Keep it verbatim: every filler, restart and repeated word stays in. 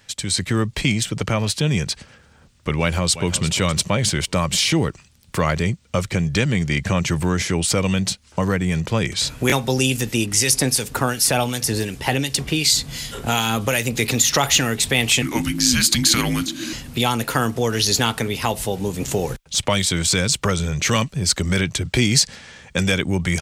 to secure peace with the Palestinians. But White House White spokesman House Sean Spicer stopped short Friday of condemning the controversial settlement already in place. We don't believe that the existence of current settlements is an impediment to peace, uh, but I think the construction or expansion of existing settlements beyond the current borders is not going to be helpful moving forward. Spicer says President Trump is committed to peace and that it will be